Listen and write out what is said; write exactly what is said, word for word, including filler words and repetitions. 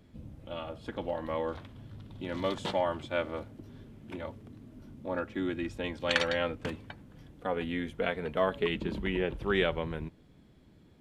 uh, sickle bar mower. You know, most farms have a, you know, one or two of these things laying around that they probably used back in the dark ages. We had three of them, and